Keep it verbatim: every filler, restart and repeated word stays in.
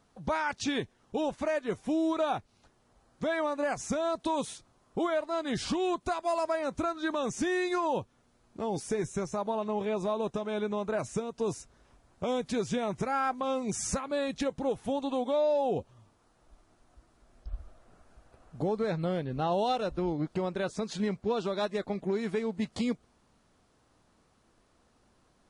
Bate, o Fred fura, vem o André Santos, o Hernani chuta, a bola vai entrando de mansinho. Não sei se essa bola não resvalou também ali no André Santos, antes de entrar mansamente pro fundo do gol. Gol do Hernani. Na hora do que o André Santos limpou a jogada e ia concluir, veio o biquinho